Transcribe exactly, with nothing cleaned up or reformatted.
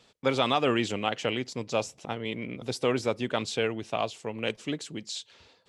There's another reason, actually. It's not just, I mean, the stories that you can share with us from Netflix, which